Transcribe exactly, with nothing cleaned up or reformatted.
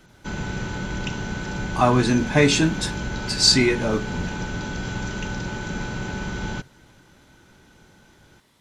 I was impatient to see it open.